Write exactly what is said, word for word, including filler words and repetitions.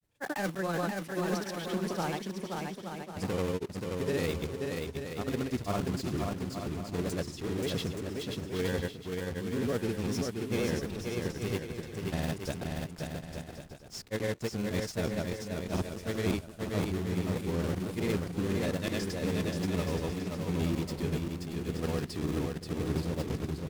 For everyone, everyone, everyone. So, so today, today, today, I'm going to be talking to you about a situation where, where you are living scared, scared, and, and, and scared, taking your step, step, step, afraid, afraid, or feeling that next step, next step, you need to do, need to do in order to, in order to resolve.